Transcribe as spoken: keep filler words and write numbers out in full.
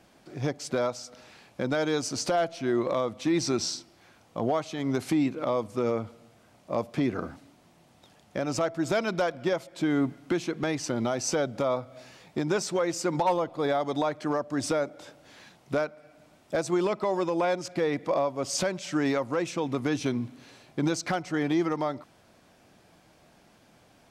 Hicks desk, and that is the statue of Jesus uh, washing the feet of, the, of Peter. And as I presented that gift to Bishop Mason, I said, uh, in this way, symbolically, I would like to represent that as we look over the landscape of a century of racial division in this country and even among